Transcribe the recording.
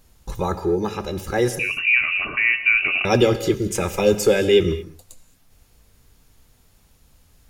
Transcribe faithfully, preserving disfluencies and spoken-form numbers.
Hochvakuum hat ein freies radioaktiven Zerfall zu erleben.